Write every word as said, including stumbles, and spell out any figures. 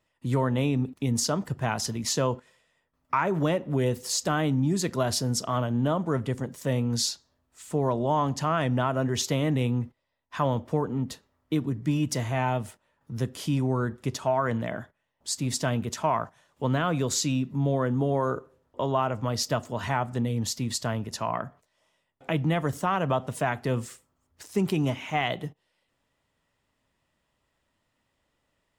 your name in some capacity. So I went with Stein music lessons on a number of different things for a long time, not understanding how important it would be to have the keyword guitar in there, Steve Stein guitar. Well, now you'll see more and more, a lot of my stuff will have the name Steve Stein guitar. I'd never thought about the fact of thinking ahead.